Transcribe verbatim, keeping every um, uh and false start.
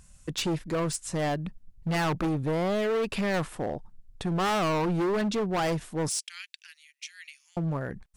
The chief ghost said, "Now be very careful. Tomorrow you and your wife will start on your journey homeward.